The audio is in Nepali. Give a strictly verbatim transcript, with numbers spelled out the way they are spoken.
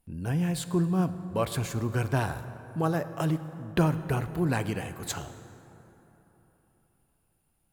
नयाँ स्कुलमा वर्ष सुरु गर्दा मलाई अलिक डर डर पो लागिरहेको छ।